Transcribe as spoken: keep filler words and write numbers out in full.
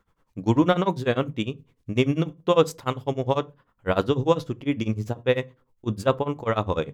গুৰু নানক জয়ন্তী নিম্নোক্ত স্থানসমূহত ৰাজহুৱা ছুটিৰ দিন হিচাপে উদযাপন কৰা হয়: